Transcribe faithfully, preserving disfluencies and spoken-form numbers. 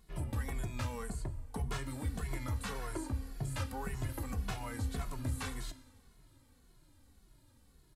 Who bringing the noise? Go baby, we bringing our toys. Separate me from the boys. Chop up and sing it.